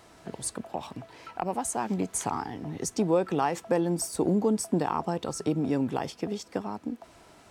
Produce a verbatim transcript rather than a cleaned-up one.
losgebrochen. Aber was sagen die Zahlen? Ist die Work-Life-Balance zu Ungunsten der Arbeit aus eben ihrem Gleichgewicht geraten?